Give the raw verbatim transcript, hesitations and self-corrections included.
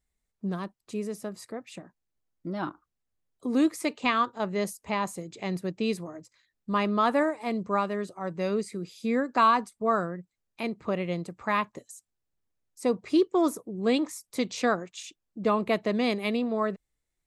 not Jesus of Scripture. No. Luke's account of this passage ends with these words: my mother and brothers are those who hear God's word and put it into practice. So people's links to church don't get them in any more